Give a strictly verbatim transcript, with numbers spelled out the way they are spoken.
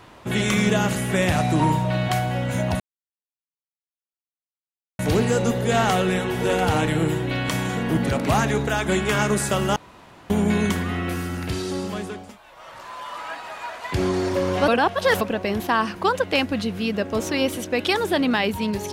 Vir afeto, a folha do calendário, o trabalho pra ganhar um salário. A Europa já foi pra pensar quanto tempo de vida possui esses pequenos animaizinhos